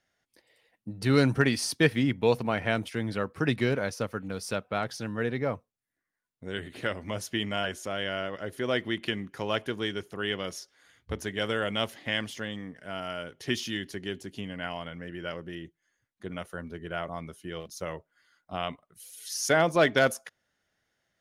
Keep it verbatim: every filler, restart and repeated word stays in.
Doing pretty spiffy. Both of my hamstrings are pretty good. I suffered no setbacks and I'm ready to go. There you go. Must be nice. I uh, I feel like we can collectively, the three of us, put together enough hamstring uh, tissue to give to Keenan Allen, and maybe that would be good enough for him to get out on the field. So um, sounds like that's